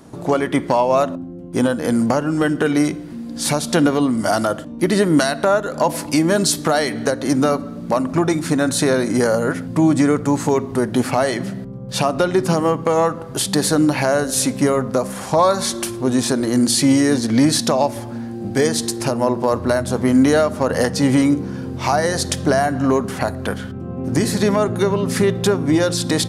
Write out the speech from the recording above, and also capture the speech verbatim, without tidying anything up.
quality power in an environmentally sustainable manner. It is a matter of immense pride that in the concluding financial year two thousand twenty-four twenty-five, Sahdaldi Thermal Power Station has secured the first position in C A A's list of best thermal power plants of India for achieving highest plant load factor. This remarkable feat bears testimony